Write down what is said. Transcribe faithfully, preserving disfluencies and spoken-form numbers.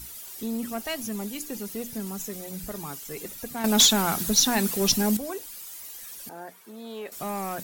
и не хватает взаимодействия со средствами массовой информации. Это такая наша большая эн ка о-шная боль. И